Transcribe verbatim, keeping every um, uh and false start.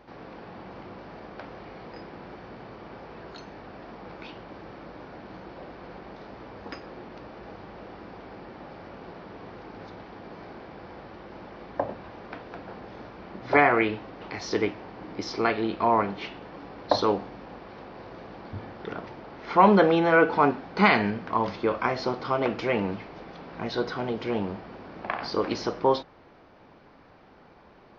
Very acidic. It's slightly orange. So from the mineral content of your isotonic drink, isotonic drink, so it's supposed